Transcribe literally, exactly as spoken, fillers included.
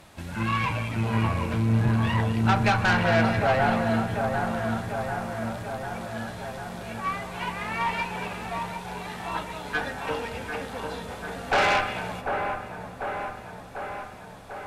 I've got my hair straight.